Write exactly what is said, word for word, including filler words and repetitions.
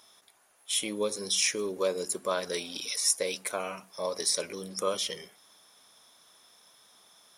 She wasn't sure whether to buy the estate car or the saloon version.